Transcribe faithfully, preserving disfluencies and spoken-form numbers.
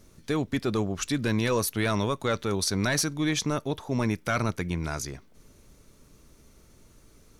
Те опита да обобщи Даниела Стоянова, която е осемнайсет годишна от хуманитарната гимназия.